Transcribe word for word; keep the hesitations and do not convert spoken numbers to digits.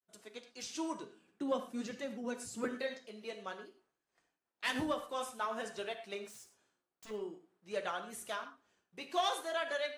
certificate issued to a fugitive who had swindled Indian money and who of course now has direct links to the Adani scam. Because there are direct